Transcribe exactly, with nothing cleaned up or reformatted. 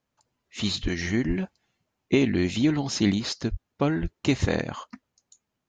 Fils de Jules et le violoncelliste Paul Queffert.